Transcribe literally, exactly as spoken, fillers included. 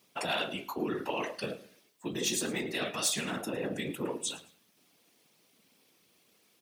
La di Cole Porter fu decisamente appassionata e avventurosa.